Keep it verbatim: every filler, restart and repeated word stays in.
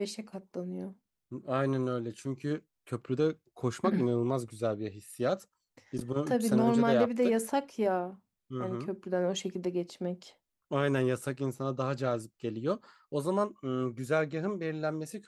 Beşe katlanıyor. Aynen öyle. Çünkü köprüde koşmak inanılmaz güzel bir hissiyat. Biz bunu üç Tabii sene önce de normalde bir de yaptık. yasak ya. Hı Yani hı. köprüden o şekilde geçmek. Aynen, yasak insana daha cazip geliyor. O zaman ım, güzergahın belirlenmesi